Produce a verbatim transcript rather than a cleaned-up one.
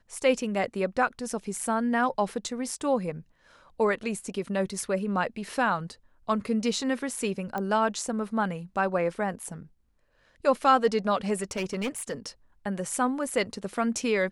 stating that the abductors of his son now offered to restore him, or at least to give notice where he might be found, on condition of receiving a large sum of money by way of ransom. Your father did not hesitate an instant, and the sum was sent to the frontier of